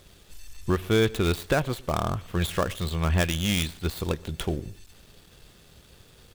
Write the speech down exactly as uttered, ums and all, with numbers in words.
Refer to the status bar for instructions on how to use the selected tool.